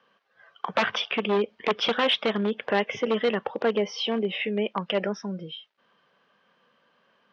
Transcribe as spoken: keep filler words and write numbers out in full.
En particulier, le tirage thermique peut accélérer la propagation des fumées en cas d'incendie.